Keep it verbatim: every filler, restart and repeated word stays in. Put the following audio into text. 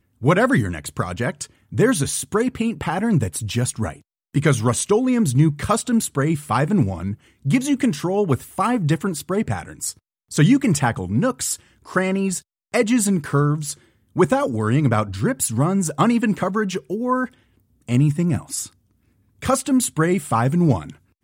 Whatever your next project, there's a spray paint pattern that's just right. Because Rust-Oleum's new Custom Spray five in one gives you control with five different spray patterns. So you can tackle nooks, crannies, edges, and curves without worrying about drips, runs, uneven coverage, or anything else. Custom Spray five in one.